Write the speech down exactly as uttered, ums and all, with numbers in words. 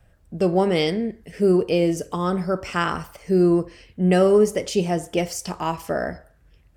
the woman who is on her path, who knows that she has gifts to offer,